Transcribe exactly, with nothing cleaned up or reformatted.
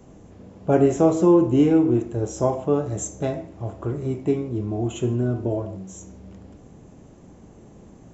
but it's also deal with the softer aspect of creating emotional bonds